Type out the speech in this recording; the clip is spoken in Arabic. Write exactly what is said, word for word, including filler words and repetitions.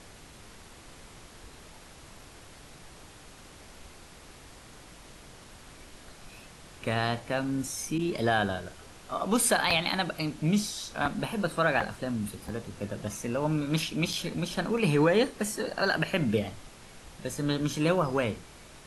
كتمثيل لا لا لا. آه، بص يعني انا ب... مش آه، بحب اتفرج على افلام ومسلسلات وكده، بس اللي هو مش مش مش هنقول هوايه، بس آه، لا بحب يعني، بس م- مش اللي هو هوايه.